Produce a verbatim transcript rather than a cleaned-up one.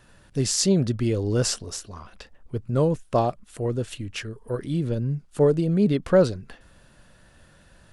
They seemed to be a listless lot, with no thought for the future or even for the immediate present.